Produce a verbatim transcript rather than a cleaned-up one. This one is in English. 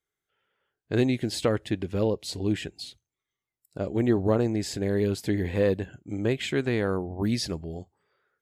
And then you can start to develop solutions. Uh, when you're running these scenarios through your head, make sure they are reasonable